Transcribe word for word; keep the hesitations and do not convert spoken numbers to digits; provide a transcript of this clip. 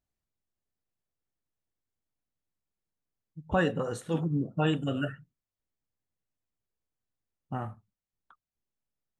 مقايضة، أسلوب المقايضة اللي إحنا- آه